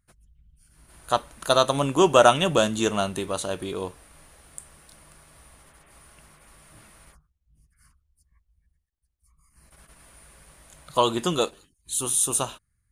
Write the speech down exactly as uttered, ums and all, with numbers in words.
Kata temen gue barangnya banjir nanti pas I P O. Kalau gitu nggak sus- susah